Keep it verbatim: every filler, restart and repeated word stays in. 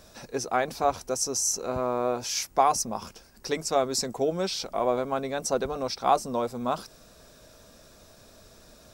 ist einfach, dass es äh, Spaß macht. Klingt zwar ein bisschen komisch, aber wenn man die ganze Zeit immer nur Straßenläufe macht,